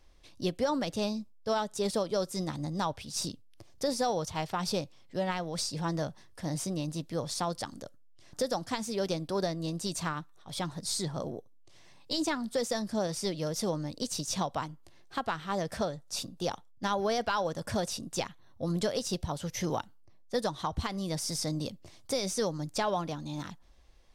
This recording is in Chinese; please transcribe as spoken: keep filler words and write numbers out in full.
也不用每天都要接受幼稚男的闹脾气。这时候我才发现，原来我喜欢的可能是年纪比我稍长的，这种看似有点多的年纪差好像很适合我。印象最深刻的是有一次我们一起翘班，他把他的课请掉，那我也把我的课请假，我们就一起跑出去玩。这种好叛逆的师生恋，这也是我们交往两年来